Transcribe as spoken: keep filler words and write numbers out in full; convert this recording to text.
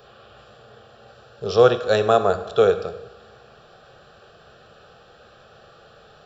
Жорик Ай мама, кто это?